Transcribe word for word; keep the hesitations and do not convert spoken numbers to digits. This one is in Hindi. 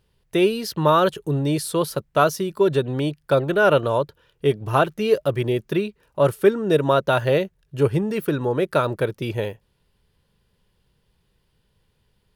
तेईस मार्च उन्नीस सौ सत्तासी को जन्मी कंगना रनौत एक भारतीय अभिनेत्री और फ़िल्म निर्माता हैं जो हिंदी फ़िल्मों में काम करती हैं।